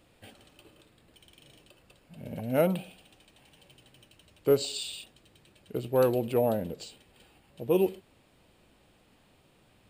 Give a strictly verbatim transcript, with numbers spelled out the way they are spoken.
And this is where we'll join. It's a little